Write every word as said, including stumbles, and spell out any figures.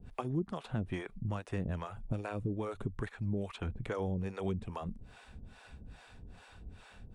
I would not have you, my dear Emma, allow the work of brick and mortar to go on in the winter months.